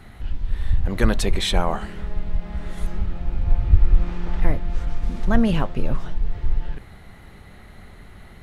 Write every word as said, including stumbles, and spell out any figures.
I'm gonna take a shower. All right, let me help you.